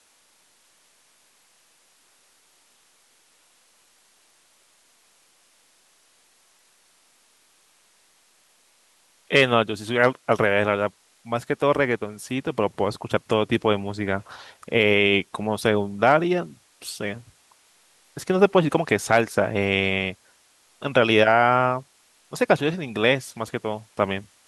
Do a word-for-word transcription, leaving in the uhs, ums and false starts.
Eh, no, yo sí soy al, al revés, la verdad. Más que todo reggaetoncito, pero puedo escuchar todo tipo de música. Eh, como secundaria, no sé. Es que no te puedo decir como que salsa. Eh, en realidad, no sé, canciones en inglés, más que todo, también.